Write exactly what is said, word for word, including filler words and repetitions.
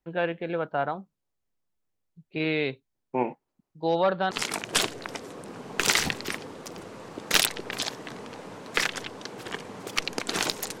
जानकारी के लिए बता रहा हूँ कि हम्म। गोवर्धन